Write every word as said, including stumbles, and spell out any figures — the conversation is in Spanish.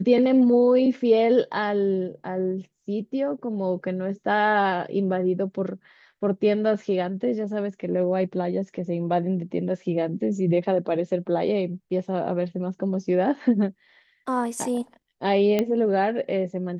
tiene muy fiel al, al sitio, como que no está invadido por, por tiendas gigantes. Ya sabes que luego hay playas que se invaden de tiendas gigantes y deja de parecer playa y empieza a verse más como ciudad. Ay, sí. Ahí ese lugar eh, se mantiene